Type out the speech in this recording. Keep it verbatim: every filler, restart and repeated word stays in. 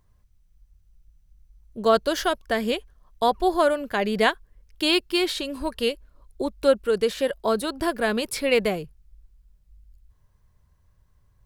গত সপ্তাহে অপহরণকারীরা কে কে সিংহকে উত্তরপ্রদেশের অযোধ্যা গ্রামে ছেড়ে দেয়।